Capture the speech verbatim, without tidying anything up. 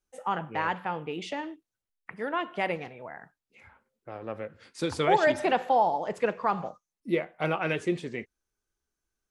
on a yeah. bad foundation, you're not getting anywhere. Yeah, I love it. So, so or actually, it's going to fall. It's going to crumble. Yeah, and and it's interesting.